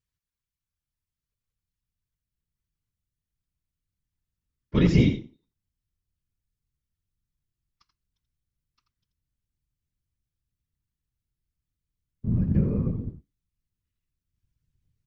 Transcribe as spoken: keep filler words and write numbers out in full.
Polisi. Waduh.